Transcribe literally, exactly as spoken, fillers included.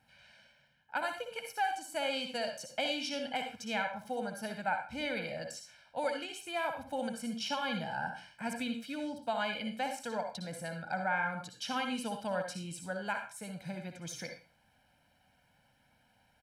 And I think it's fair to say that Asian equity outperformance over that period, or at least the outperformance in China, has been fueled by investor optimism around Chinese authorities relaxing COVID restrictions.